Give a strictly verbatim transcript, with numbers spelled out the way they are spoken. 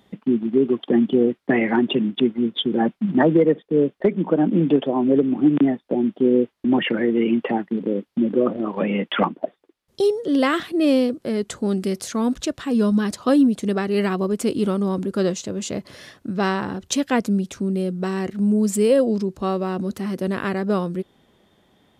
دیگه گفتن که دقیقاً چنین چیزی صورت نگرفته. فکر میکنم این دو تا عامل مهمی هستن که ما شاهد این تغییر نگاه آقای ترامپ هست. این لحن تند ترامپ چه پیامدهایی میتونه برای روابط ایران و آمریکا داشته باشه و چقدر میتونه بر موضع اروپا و متحدان عرب آمریکا؟